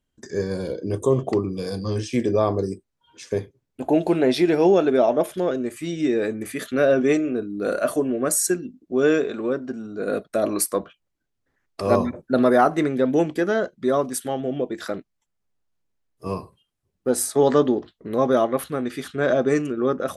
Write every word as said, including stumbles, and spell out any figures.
آه، نكونكو النيجيري ده عمل ايه؟ مش فاهم. نكونكو النيجيري هو اللي بيعرفنا ان في ان في خناقه بين ال- اخو الممثل والواد ال- بتاع الاسطبل. اه. لما لما بيعدي من جنبهم كده بيقعد يسمعهم هما بيتخانقوا. اه. بس هو ده دور ان هو بيعرفنا ان في خناقه بين الواد اخو